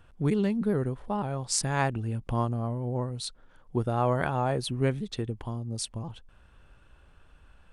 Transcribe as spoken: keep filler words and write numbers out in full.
We lingered a while sadly upon our oars, with our eyes riveted upon the spot.